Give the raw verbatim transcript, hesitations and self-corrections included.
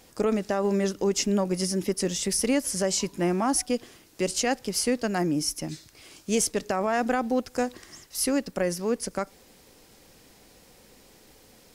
Кроме того, очень много дезинфицирующих средств, защитные маски, перчатки, все это на месте. Есть спиртовая обработка, все это производится как